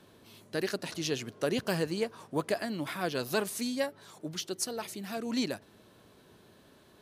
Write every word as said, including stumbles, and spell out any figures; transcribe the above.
طريقة احتجاج بالطريقة هذه وكأنه حاجة ظرفية وباش تتصلح في نهار وليلة.